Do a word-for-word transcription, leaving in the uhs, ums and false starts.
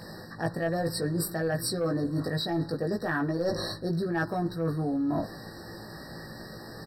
attraverso l'installazione di trecento telecamere e di una control room.